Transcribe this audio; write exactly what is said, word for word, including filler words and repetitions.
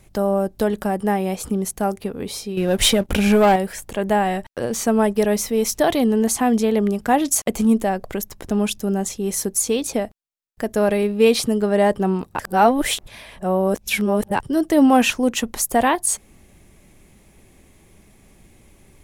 то только одна я с ними сталкиваюсь и вообще проживаю их, страдаю. Сама герой своей истории, но на самом деле, мне кажется, это не так, просто потому что у нас есть соцсети, которые вечно говорят нам «ну, ты можешь лучше постараться».